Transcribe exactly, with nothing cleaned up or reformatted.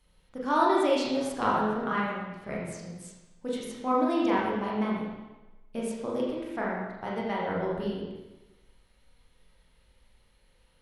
The colonization of Scotland from Ireland, for instance, which was formerly doubted by many, is fully confirmed by the Venerable Bede.